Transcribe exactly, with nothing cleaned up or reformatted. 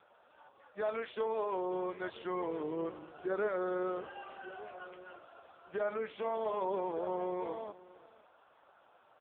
گلو شونشون گرفت گلو شون